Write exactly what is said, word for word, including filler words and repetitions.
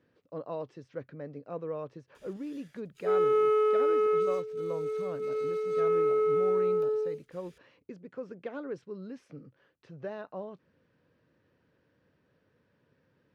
on artists recommending other artists. A really good gallery. Galleries that have lasted a long time, like the Listen Gallery, like Maureen, like Sadie Coles, is because the gallerists will listen to their art.